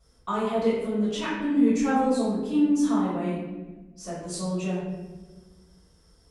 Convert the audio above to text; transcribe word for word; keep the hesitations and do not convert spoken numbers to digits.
"I had it from the chapman who travels on the King's highway," said the soldier.